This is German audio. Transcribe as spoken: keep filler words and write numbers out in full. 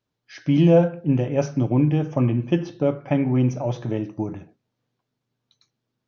Spieler in der ersten Runde von den Pittsburgh Penguins ausgewählt wurde.